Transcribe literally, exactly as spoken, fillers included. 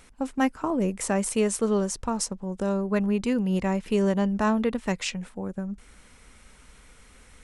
Of my colleagues I see as little as possible, though when we do meet I feel an unbounded affection for them.